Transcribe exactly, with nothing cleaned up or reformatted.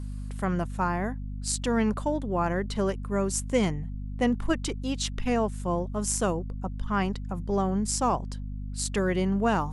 from the fire, stir in cold water till it grows thin. Then put to each pailful of soap a pint of blown salt. Stir it in well.